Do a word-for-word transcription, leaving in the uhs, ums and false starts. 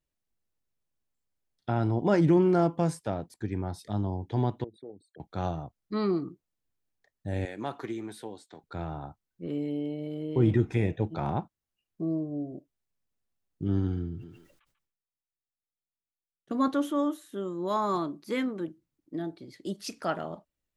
あの、まあ、いろんなパスタ作ります。あの、トマトソースとか、うん。えーまあ、クリームソースとか、オイえル系とー、か、おー、うん。トマトソースは全部、なんていうんですか、一から。